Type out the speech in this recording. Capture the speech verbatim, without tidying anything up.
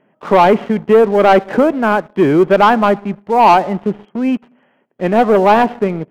Christ who did what I could not do, that I might be brought into sweet and everlasting